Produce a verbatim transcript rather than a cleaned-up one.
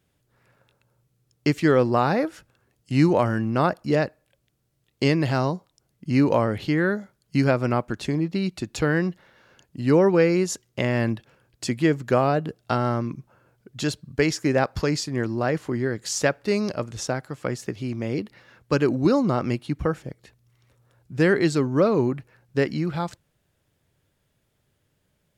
If you're alive, you are not yet in hell. You are here. You have an opportunity to turn your ways and to give God um, just basically that place in your life where you're accepting of the sacrifice that he made, but it will not make you perfect. There is a road that you have